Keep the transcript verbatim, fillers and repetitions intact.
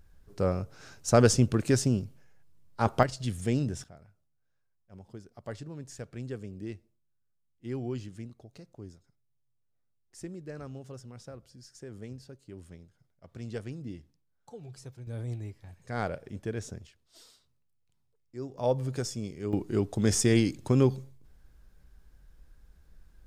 Tá, sabe assim, porque assim, a parte de vendas, cara, é uma coisa... A partir do momento que você aprende a vender, eu hoje vendo qualquer coisa, cara. Que você me der na mão e fala assim, Marcelo, preciso que você venda isso aqui. Eu vendo, cara. Aprendi a vender. Como que você aprendeu a vender, cara? Cara, interessante. Eu, óbvio que assim, eu, eu comecei... Quando eu...